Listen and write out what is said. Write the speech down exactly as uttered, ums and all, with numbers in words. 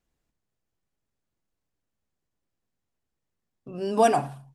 Mm, Bueno.